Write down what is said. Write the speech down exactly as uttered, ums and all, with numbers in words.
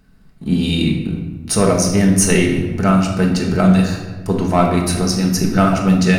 i coraz więcej branż będzie branych pod uwagę i coraz więcej branż będzie